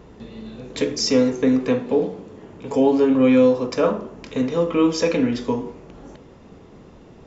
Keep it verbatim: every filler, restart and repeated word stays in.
Chek Sian Tng Temple, Golden Royal Hotel and Hillgrove Secondary School.